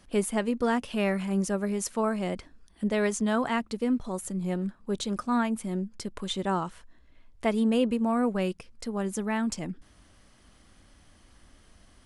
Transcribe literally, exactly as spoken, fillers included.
His heavy black hair hangs over his forehead, and there is no active impulse in him which inclines him to push it off, that he may be more awake to what is around him.